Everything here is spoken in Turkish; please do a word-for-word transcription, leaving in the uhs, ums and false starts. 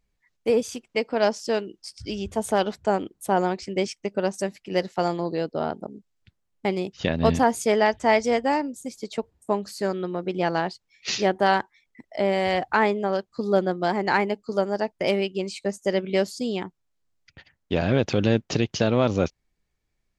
Değişik dekorasyon, iyi tasarruftan sağlamak için değişik dekorasyon fikirleri falan oluyordu o adamın. Hani o Yani tarz şeyler tercih eder misin? İşte çok fonksiyonlu mobilyalar ya da e, aynalı kullanımı. Hani ayna kullanarak da evi geniş gösterebiliyorsun ya. ya evet öyle trikler var zaten.